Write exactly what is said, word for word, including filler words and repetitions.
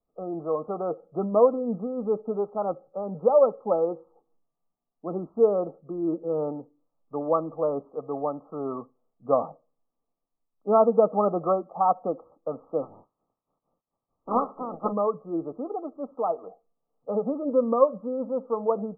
angel. And so they're demoting Jesus to this kind of angelic place when he should be in the one place of the one true God. You know, I think that's one of the great tactics of sin. He wants to demote Jesus, even if it's just slightly. And if he can demote Jesus from what he